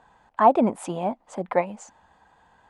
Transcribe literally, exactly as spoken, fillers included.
"I didn't see it," said Grace.